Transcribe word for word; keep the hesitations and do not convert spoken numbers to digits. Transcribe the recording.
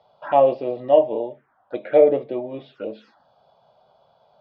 Hauser's novel "The Code of the Woosters".